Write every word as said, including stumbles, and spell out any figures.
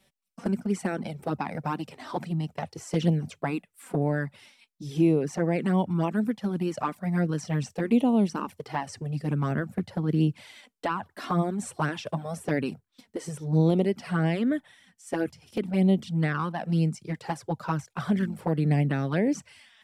clinically sound info about your body can help you make that decision that's right for you. So right now, Modern Fertility is offering our listeners thirty dollars off the test when you go to modernfertility.com slash almost 30. This is limited time, so take advantage now. That means your test will cost one hundred forty-nine dollars.